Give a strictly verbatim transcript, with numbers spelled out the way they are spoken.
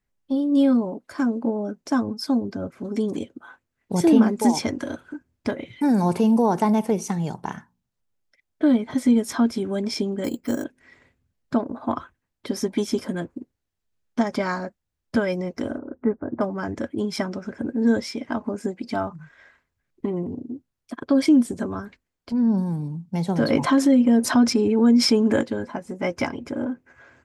诶，你有看过葬送的芙莉莲吗？我是蛮之听过，前的，对嗯，我听过，在 Netflix 上有吧？对，它是一个超级温馨的一个动画，就是比起可能大家对那个日本动漫的印象都是可能热血啊，或是比较嗯打斗性质的吗？嗯，没错没对，错。它是一个超级温馨的，就是它是在讲一个